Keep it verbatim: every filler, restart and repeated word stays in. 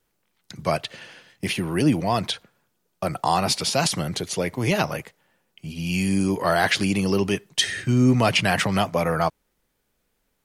But if you really want an honest assessment, it's like, well, yeah, like you are actually eating a little bit too much natural nut butter and